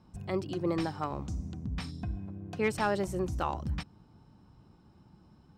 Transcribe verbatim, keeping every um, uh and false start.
and even in the home. Here's how it is installed.